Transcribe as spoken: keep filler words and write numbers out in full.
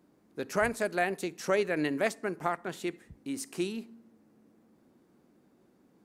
The transatlantic trade and investment partnership is key.